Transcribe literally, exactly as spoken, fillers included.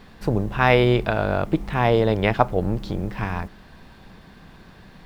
สมุนไพรพริกไทยอะไรอย่างเงี้ยครับผมขิงข่า